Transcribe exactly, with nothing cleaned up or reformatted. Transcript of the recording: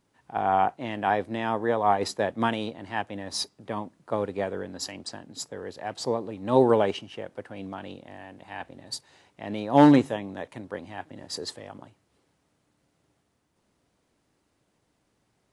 Uh, and I've now realized that money and happiness don't go together in the same sentence. There is absolutely no relationship between money and happiness. And the only thing that can bring happiness is family.